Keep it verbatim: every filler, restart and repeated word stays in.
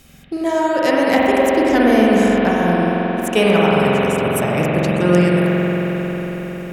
No, I mean, I think it's becoming, um, it's gaining a lot of interest, let's say, particularly in